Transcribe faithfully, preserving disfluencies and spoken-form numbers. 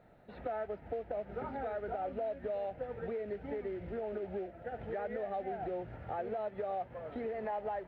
Subscribers, four thousand subscribers. I love y'all. We in the city. We on the route. Y'all know how we do. I love y'all. Keep hitting that like.